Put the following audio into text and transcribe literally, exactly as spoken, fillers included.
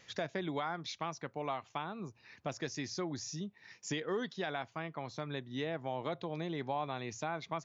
tout à fait louable. Je pense que pour leurs fans, parce que c'est ça aussi, c'est eux qui, à la fin, consomment le billet, vont retourner les voir dans les salles. Je pense